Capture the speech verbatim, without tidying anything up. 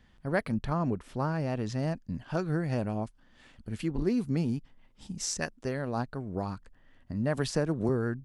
I reckon Tom would fly at his aunt and hug her head off, but if you believe me, he sat there like a rock and never said a word